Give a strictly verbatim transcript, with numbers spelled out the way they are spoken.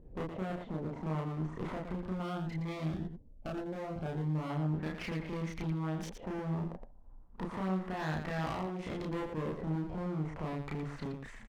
The attraction of the songs is that they belong to man, on the north of the modern or Cherkesky West world. Besides that, there are always individuals who retain these characteristics.